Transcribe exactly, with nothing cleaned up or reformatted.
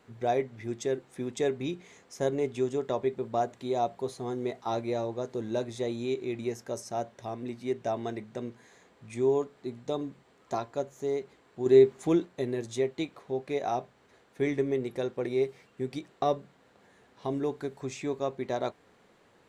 bright future future भी sir ने जो जो टॉपिक पे बात किया आपको समझ में आ गया होगा, तो लग जाइए, एडीएस का साथ थाम लीजिए, दामन एकदम जोर एकदम ताकत से पूरे फुल एनर्जेटिक होके आप फील्ड में निकल पड़िए, क्योंकि अब हम लोग के खुशियों का पिटारा